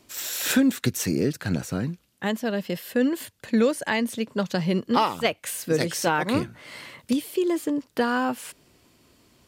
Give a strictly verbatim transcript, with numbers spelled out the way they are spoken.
fünf gezählt, kann das sein? eins, zwei, drei, vier, fünf plus eins liegt noch da hinten. Ah, sechs, würde ich sagen. Okay. Wie viele sind da